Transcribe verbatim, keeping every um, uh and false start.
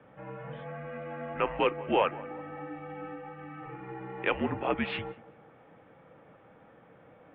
number one, এমন ভাবে শিখি